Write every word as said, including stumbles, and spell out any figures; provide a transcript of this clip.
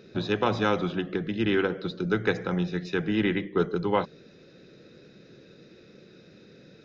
ebaseaduslike piiriületuste tõkestamiseks ja piiririkkujate tuvastamiseks.